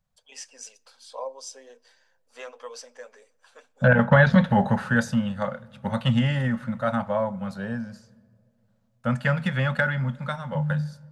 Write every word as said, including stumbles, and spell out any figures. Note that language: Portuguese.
esquisito. Só você vendo para você entender. É, eu conheço muito pouco. Eu fui assim, ro- tipo, Rock in Rio, fui no Carnaval algumas vezes. Tanto que ano que vem eu quero ir muito no Carnaval. Faz